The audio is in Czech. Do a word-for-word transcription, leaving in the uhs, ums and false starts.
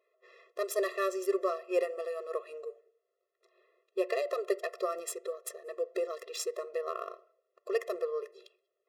Tam se nachází zhruba jeden milion Rohingů. Jaká je tam teď aktuálně situace? Nebo byla, když jsi tam byla? Kolik tam bylo lidí?